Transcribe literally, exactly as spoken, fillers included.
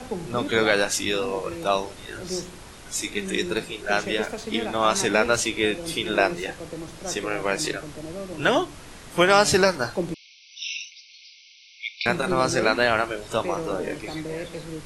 No creo que haya sido Estados Unidos. Así que estoy entre Finlandia y Nueva Zelanda, así que Finlandia. Siempre me parecieron. ¿No? Fue Nueva Zelanda. Me encanta Nueva Zelanda y ahora me gusta más todavía que Finlandia.